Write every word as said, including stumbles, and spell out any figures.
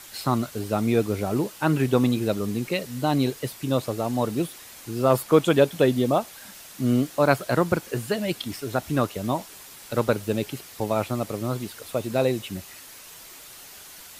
San za Miłego Żalu, Andrew Dominik za Blondynkę, Daniel Espinosa za Morbius, zaskoczenia tutaj nie ma, oraz Robert Zemeckis za Pinokia. No, Robert Zemeckis, poważne naprawdę nazwisko. Słuchajcie, dalej lecimy.